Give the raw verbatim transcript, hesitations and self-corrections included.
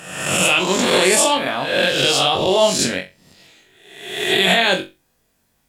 Somehow it does not belong to me. It had